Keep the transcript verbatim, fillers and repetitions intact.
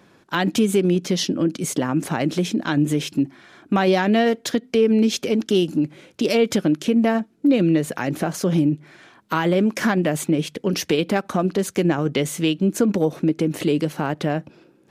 antisemitischen und islamfeindlichen Ansichten. Marianne tritt dem nicht entgegen. Die älteren Kinder nehmen es einfach so hin. Alem kann das nicht und später kommt es genau deswegen zum Bruch mit dem Pflegevater.